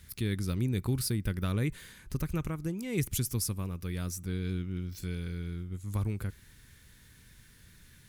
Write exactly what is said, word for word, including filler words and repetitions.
wszystkie egzaminy, kursy i tak dalej, to tak naprawdę nie jest przystosowana do jazdy w, w warunkach